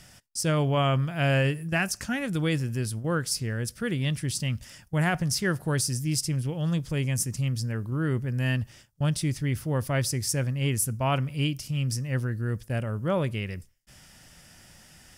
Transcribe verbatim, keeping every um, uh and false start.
So um, uh, that's kind of the way that this works here. It's pretty interesting. What happens here, of course, is these teams will only play against the teams in their group. And then one, two, three, four, five, six, seven, eight. It's the bottom eight teams in every group that are relegated.